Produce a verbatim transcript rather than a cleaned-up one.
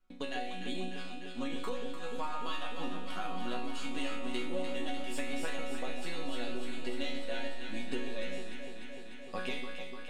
Penari mengikut kefahaman aku ha, melalui cerita yang aku tengok dengan kisah-kisah yang aku baca melalui internet dan Twitter guys. Okay?